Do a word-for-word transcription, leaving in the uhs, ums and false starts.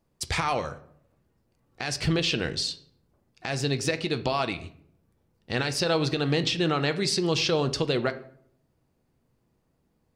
It's power as commissioners, as an executive body. And I said I was going to mention it on every single show until they rec